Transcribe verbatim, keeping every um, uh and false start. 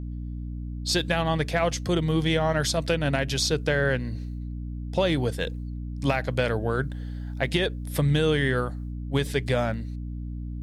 sit down on the couch, put a movie on or something, and I just sit there and play with it, lack of a better word. I get familiar with the gun.